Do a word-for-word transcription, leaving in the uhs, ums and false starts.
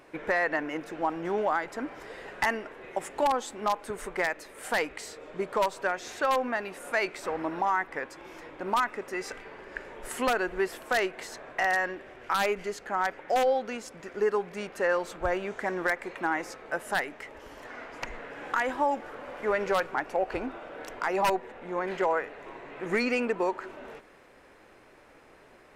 Prepare them into one new item. And of course not to forget fakes, because there are so many fakes on the market. The market is flooded with fakes, and I describe all these little details where you can recognize a fake. I hope you enjoyed my talking. I hope you enjoy reading the book.